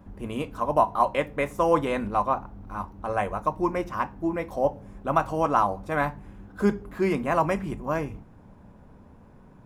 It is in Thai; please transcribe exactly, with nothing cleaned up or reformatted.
ทีนี้เขาก็บอกเอาเอสเปรสโซ่เย็นเราก็อ้าวอะไรวะก็พูดไม่ชัดพูดไม่ครบแล้วมาโทษเราใช่ไหมคือคืออย่างเงี้ยเราไม่ผิดเว้ย